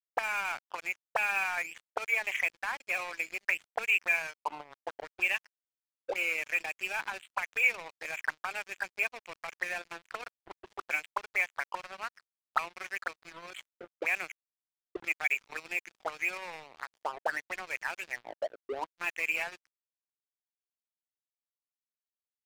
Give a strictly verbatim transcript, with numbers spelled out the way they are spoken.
esta, con esta historia legendaria o leyenda histórica, como se prefiera, eh, relativa al saqueo de las campanas de Santiago por parte de Almanzor y su transporte hasta Córdoba a hombros de cautivos cristianos. Me pareció un episodio absolutamente novelable, me pareció un material